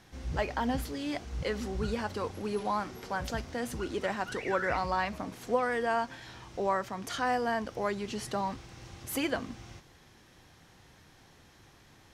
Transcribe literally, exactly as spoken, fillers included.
Like honestly, if we have to, we want plants like this, we either have to order online from Florida or from Thailand, or you just don't see them.